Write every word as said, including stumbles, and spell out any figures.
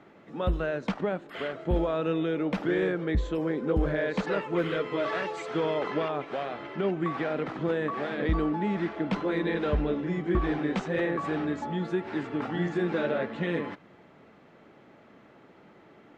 My last breath, breath, pour out a little beer, make sure ain't no hash left whenever X guard. Why? Why? No, we got a plan. Ain't no need to complain, and I'ma leave it in his hands. And this music is the reason that I can.